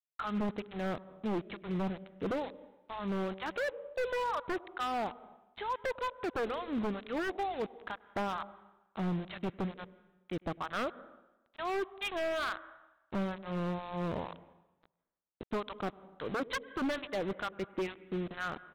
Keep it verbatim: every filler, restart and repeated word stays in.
感動的なもう一曲になるんですけど、あの、ジャケットも確か、ショートカットとロングの両方を使った、あの、ジャケットになってたかな。表紙が、あのー、ショートカットで、ちょっと涙浮かべてる風な